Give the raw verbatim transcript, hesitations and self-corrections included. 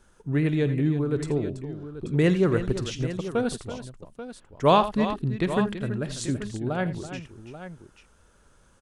really a new will at all, but merely a repetition of the first one, drafted in different and less suitable language.